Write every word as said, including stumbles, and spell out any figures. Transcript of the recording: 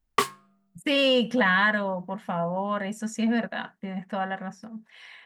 Sí, claro, por favor, eso sí es verdad, tienes toda la razón.